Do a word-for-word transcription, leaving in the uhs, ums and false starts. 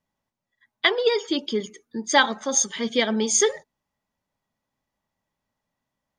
Am yal tikkelt, nettaɣ-d taṣebḥit iɣmisen?